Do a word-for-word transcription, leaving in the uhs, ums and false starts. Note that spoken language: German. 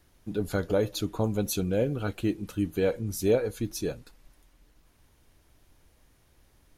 Und im Vergleich zu konventionellen Raketentriebwerken sehr effizient.